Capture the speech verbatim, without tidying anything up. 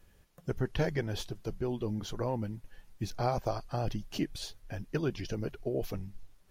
The protagonist of the Bildungsroman is Arthur "Artie" Kipps, an illegitimate orphan.